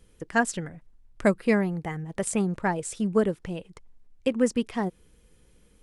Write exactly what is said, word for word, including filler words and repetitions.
the customer, procuring them at the same price he would have paid. It was because